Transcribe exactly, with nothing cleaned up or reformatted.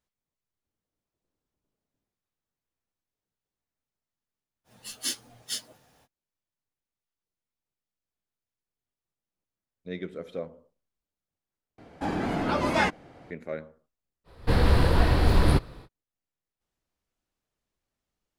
Nee, gibt's öfter. Auf jeden Fall.